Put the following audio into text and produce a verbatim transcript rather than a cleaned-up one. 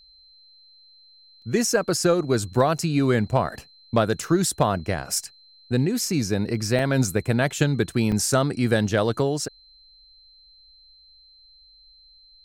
This episode was brought to you in part by the Truce Podcast. The new season examines the connection between some evangelicals